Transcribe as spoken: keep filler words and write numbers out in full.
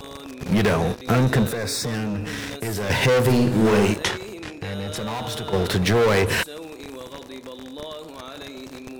you know, unconfessed sin is a heavy weight, and it's an obstacle to joy.